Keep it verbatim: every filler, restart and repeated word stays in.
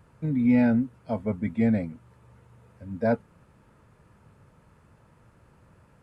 the end of a beginning, and that